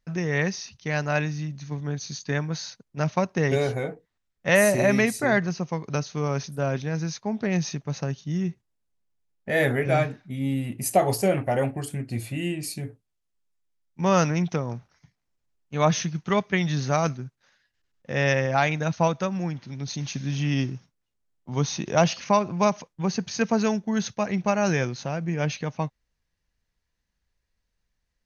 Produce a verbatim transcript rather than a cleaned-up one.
A D S, que é Análise e Desenvolvimento de Sistemas, na FATEC. Aham. É, é Sei, meio sei. perto da sua, facu- da sua cidade, né? Às vezes compensa se passar aqui. É É. verdade. E e você tá gostando, cara? É um curso muito difícil. Mano, então, eu acho que pro aprendizado é, ainda falta muito, no sentido de você. Acho que falta, você precisa fazer um curso pa- em paralelo, sabe? Eu acho que a